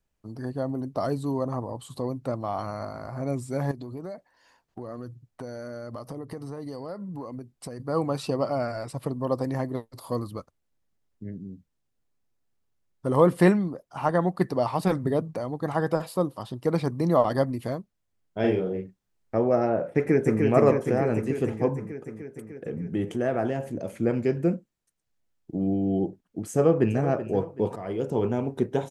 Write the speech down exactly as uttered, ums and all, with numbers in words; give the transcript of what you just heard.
انت كده كده اعمل اللي انت عايزه، وانا هبقى مبسوط وانت مع هنا الزاهد وكده. وقامت آه، بعتها له كده زي جواب، وقامت سايباه وماشيه بقى، سافرت بره تاني، هاجرت خالص بقى. م-م. فاللي هو الفيلم حاجه ممكن تبقى حصلت بجد، او ممكن حاجه تحصل، فعشان كده شدني وعجبني، فاهم؟ ايوه ايوه. هو فكرة فكره فكره المرض فكره فعلا دي في فكره الحب فكره فكره فكره بيتلعب عليها في الافلام جدا، و... وبسبب انها و- واقعيتها وانها ممكن تحصل.